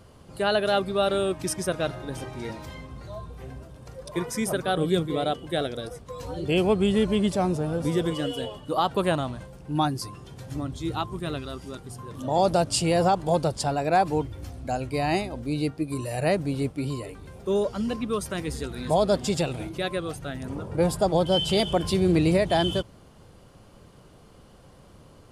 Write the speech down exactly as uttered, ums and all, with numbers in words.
क्या लग रहा है आपकी बार किसकी सरकार रह सकती है? किसकी सरकार होगी आपकी बार, आपको क्या लग रहा है? देखो बीजेपी की चांस है। बीजेपी की चांस है। तो आपका क्या नाम है? मानसी। मानसी, आपको क्या लग रहा है आपकी बार किसकी सरकार? बहुत अच्छी है साहब, बहुत अच्छा लग रहा है। वोट डाल के आए और बीजेपी की लहर है, बीजेपी ही जाएगी। तो अंदर की व्यवस्थाएं कैसी चल रही हैं? बहुत अच्छी चल रही है। क्या क्या व्यवस्थाएं हैं अंदर? व्यवस्था बहुत अच्छी है, पर्ची भी मिली है टाइम से।